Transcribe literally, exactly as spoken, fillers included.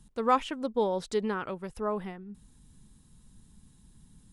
The rush of the bulls did not overthrow him.